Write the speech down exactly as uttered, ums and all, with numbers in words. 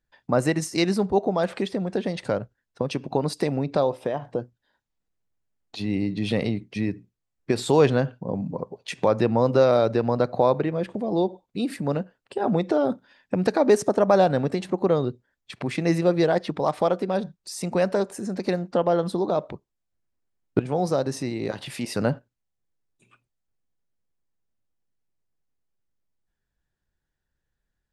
Mas eles, eles um pouco mais porque eles têm muita gente, cara. Então, tipo, quando você tem muita oferta de, de, gen- de pessoas, né? Tipo, a demanda, a demanda cobre, mas com valor ínfimo, né? Porque é muita, é muita cabeça pra trabalhar, né? Muita gente procurando. Tipo, o chinesinho vai virar, tipo, lá fora tem mais cinquenta, sessenta querendo trabalhar no seu lugar, pô. Eles vão usar desse artifício, né?